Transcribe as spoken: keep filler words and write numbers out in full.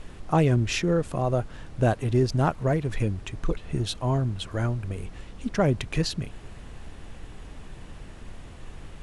I am sure, father, that it is not right of him to put his arms round me. He tried to kiss me.